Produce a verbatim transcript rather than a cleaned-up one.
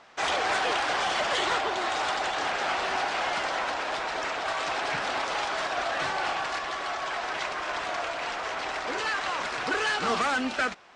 novanta